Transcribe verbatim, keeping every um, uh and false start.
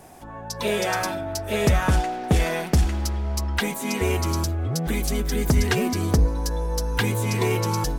Yeah, yeah, yeah. Pretty lady, pretty, pretty lady, pretty lady,